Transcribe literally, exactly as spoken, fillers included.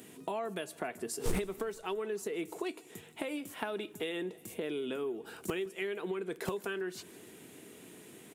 our best practices. Hey, but first I wanted to say a quick hey, howdy, and hello. My name is Aaron. I'm one of the co-founders